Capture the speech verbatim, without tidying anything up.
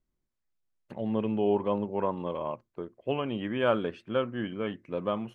Onların da organlık oranları arttı. Koloni gibi yerleştiler, büyüdüler, gittiler. Ben bu